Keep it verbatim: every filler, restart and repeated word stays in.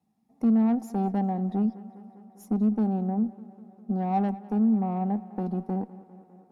சினத்தினால் செய்த நன்றி சிறிதெனினும் ஞாலத்தின் மாணப் பெரிது.